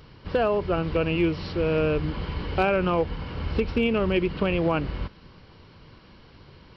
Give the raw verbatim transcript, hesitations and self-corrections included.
cells, I'm gonna use um, I don't know, sixteen or maybe twenty-one.